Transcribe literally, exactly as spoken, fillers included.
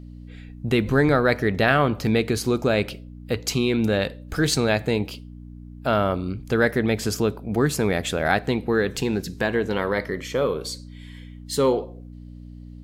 they bring our record down to make us look like a team that, personally, I think um, the record makes us look worse than we actually are. I think we're a team that's better than our record shows. So